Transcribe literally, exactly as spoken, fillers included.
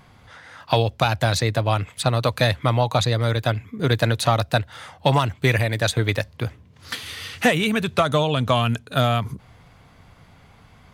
avo päätään siitä, vaan sanoo, että okei, mä mokasin ja mä yritän, yritän nyt saada tämän oman virheeni tässä hyvitettyä. Hei, ihmetyttääkö ollenkaan äh,